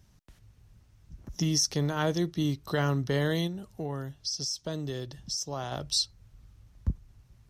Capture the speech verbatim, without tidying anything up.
These can either be ground-bearing or suspended slabs.